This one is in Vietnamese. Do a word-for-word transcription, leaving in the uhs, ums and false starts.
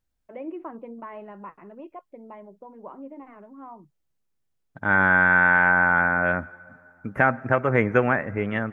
Đến cái phần trình bày là bạn đã biết cách trình bày một tô mì Quảng như thế nào đúng không? À, theo theo tôi hình dung ấy thì như